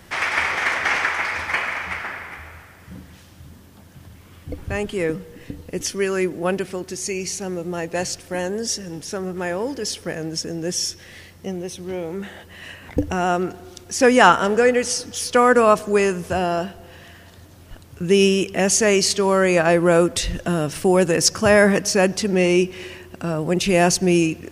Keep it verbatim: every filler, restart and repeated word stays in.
Thank you. It's really wonderful to see some of my best friends and some of my oldest friends in this in this room. Um, so yeah, I'm going to start off with uh, the essay story I wrote uh, for this. Claire had said to me uh, when she asked me